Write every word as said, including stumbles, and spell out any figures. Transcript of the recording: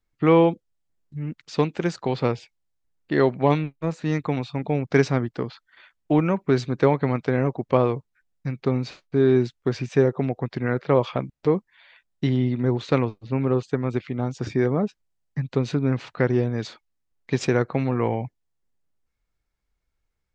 Ejemplo, mm, son tres cosas que o van más bien como son como tres hábitos. Uno, pues me tengo que mantener ocupado. Entonces, pues sí será como continuar trabajando y me gustan los números, temas de finanzas y demás. Entonces me enfocaría en eso, que será como lo